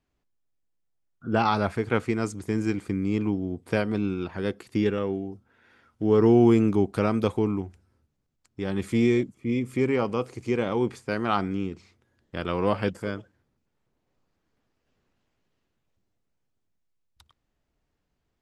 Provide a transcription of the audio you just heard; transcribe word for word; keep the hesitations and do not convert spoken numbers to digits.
لا على فكرة في ناس بتنزل في النيل وبتعمل حاجات كتيرة و... وروينج والكلام ده كله. يعني في في في رياضات كتيرة قوي بتتعمل على النيل. يعني لو الواحد فاهم.